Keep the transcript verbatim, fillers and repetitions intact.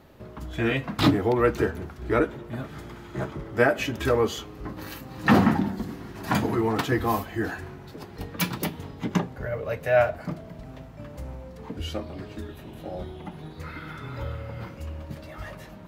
See? Okay, hold it right there. You got it? Yep. That should tell us what we want to take off here. Grab it like that. There's something to keep it from falling. Damn it.